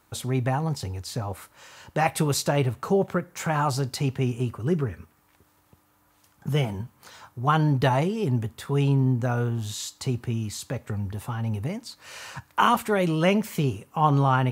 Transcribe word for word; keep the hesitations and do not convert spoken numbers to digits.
rebalancing itself back to a state of corporate trouser T P equilibrium. Then, one day in between those T P spectrum defining events, after a lengthy online